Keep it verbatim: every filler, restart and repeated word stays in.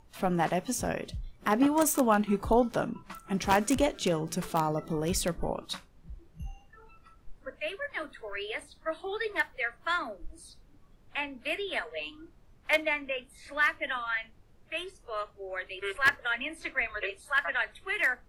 from that episode. Abby was the one who called them and tried to get Jill to file a police report. But they were notorious for holding up their phones and videoing, and then they'd slap it on Facebook, or they'd slap it on Instagram, or they'd slap it on Twitter,